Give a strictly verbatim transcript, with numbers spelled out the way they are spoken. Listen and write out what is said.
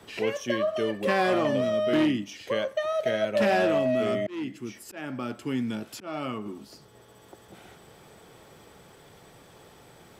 What you doing cat on the beach? Cat, cat, cat on the beach with sand between the toes.